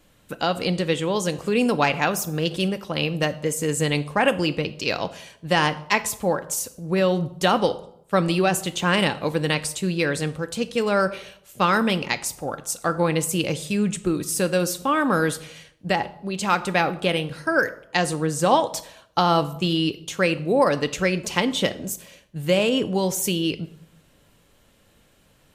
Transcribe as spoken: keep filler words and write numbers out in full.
of individuals, including the White House, making the claim that this is an incredibly big deal, that exports will double from the U S to China over the next two years. In particular, farming exports are going to see a huge boost. So those farmers that we talked about getting hurt as a result of the trade war, the trade tensions, they will see